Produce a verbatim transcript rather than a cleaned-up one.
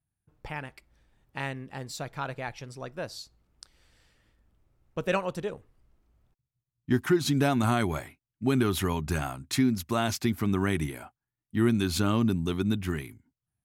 panic and, and psychotic actions like this. But they don't know what to do. You're cruising down the highway, windows rolled down, tunes blasting from the radio. You're in the zone and living the dream.